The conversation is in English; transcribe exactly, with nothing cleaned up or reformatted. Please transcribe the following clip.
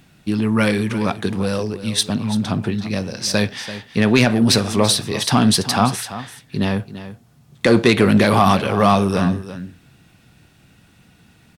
you'll erode all that goodwill that you've spent a long time putting together. So, you know, we have almost a philosophy: if times are tough, you know, go bigger and go harder rather than